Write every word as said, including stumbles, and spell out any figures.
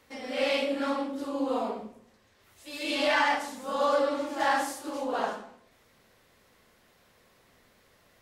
regnum tuum, fiat voluntas tua,